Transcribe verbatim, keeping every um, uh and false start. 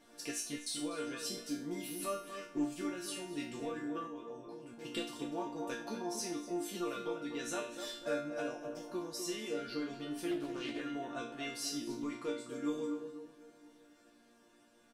Casquette soit, je cite, mis fin aux violations des droits humains en cours depuis quatre mois quand a commencé le conflit dans la bande de Gaza. Euh, alors, pour commencer, euh, Joël Rubinfeld, on a également appelé aussi au boycott de l'euro.